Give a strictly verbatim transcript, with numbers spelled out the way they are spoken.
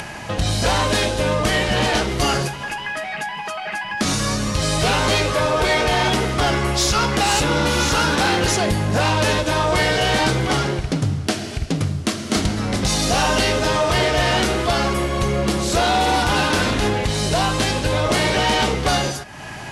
Darling, go and have fun. Darling, go and have fun. Somebody, somebody say, darling, go and have fun. Darling, go and have fun. So, darling, go and have fun.